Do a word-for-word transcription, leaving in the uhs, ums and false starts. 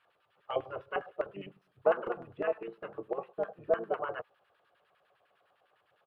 Els estats petits van rebutjar aquesta proposta i van demanar